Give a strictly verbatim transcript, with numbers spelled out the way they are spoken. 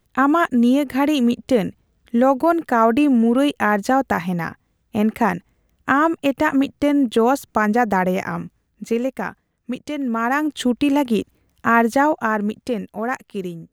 ᱟᱢᱟᱜ ᱱᱤᱭᱟᱹ ᱜᱷᱟᱹᱲᱤᱡ ᱢᱤᱫᱴᱟᱝ ᱞᱚᱜᱚᱱ ᱠᱟᱹᱣᱰᱤ ᱢᱩᱨᱟᱹᱭ ᱟᱨᱡᱟᱣ ᱛᱟᱦᱮᱱᱟ, ᱮᱱᱠᱷᱟᱱ ᱟᱢ ᱮᱴᱟᱜ ᱢᱤᱫᱴᱟᱝ ᱡᱚᱥ ᱯᱟᱸᱡᱟ ᱫᱟᱲᱮᱭᱟᱜᱼᱟᱢ, ᱡᱮᱞᱮᱠᱟ ᱢᱤᱫᱴᱟᱝ ᱢᱟᱲᱟᱝ ᱪᱷᱩᱴᱤ ᱞᱟᱹᱜᱤᱫ ᱟᱨᱡᱟᱣ ᱟᱨ ᱢᱤᱫᱴᱟᱝ ᱚᱲᱟᱜ ᱠᱤᱨᱤᱧ ᱾